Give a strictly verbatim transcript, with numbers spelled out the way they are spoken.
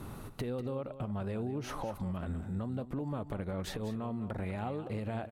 Theodor Amadeus Hoffmann, nom de pluma perquè el seu nom real era